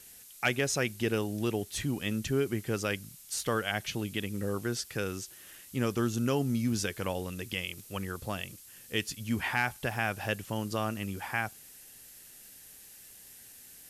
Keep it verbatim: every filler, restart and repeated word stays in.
I guess I get a little too into it because I start actually getting nervous because, you know, there's no music at all in the game when you're playing. It's you have to have headphones on and you have